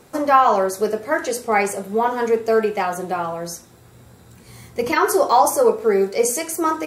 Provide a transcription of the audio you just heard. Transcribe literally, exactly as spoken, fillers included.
dollars with a purchase price of one hundred thirty thousand dollars. The council also approved a six-month